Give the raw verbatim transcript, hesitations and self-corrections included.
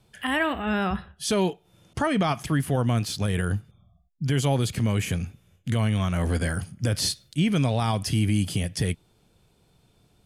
I don't know. So probably about three, four months later, there's all this commotion going on over there. That's even the Loud T V can't take.